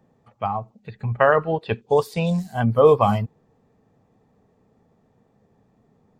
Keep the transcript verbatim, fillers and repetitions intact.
valve is comparable to porcine and bovine.